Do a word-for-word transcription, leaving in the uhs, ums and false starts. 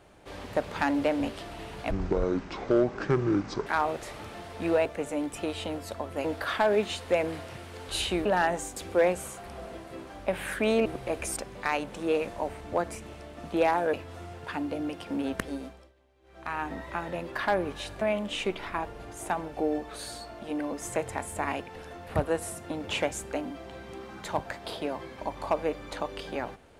the pandemic. And by talking it out, your representations of them encourage them to express a free idea of what their pandemic may be. Um, I would encourage parents should have some goals, you know, set aside for this interesting talk cure or COVID talk cure.